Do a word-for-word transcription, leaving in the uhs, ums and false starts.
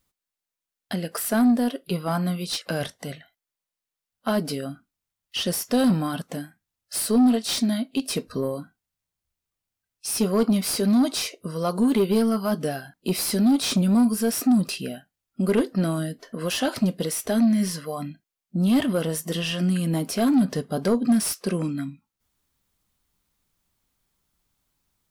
Александр Иванович Эртель. Адио. шестое марта. Сумрачно и тепло. Сегодня всю ночь в лагу ревела вода, и всю ночь не мог заснуть я. Грудь ноет, в ушах непрестанный звон. Нервы раздражены и натянуты, подобно струнам.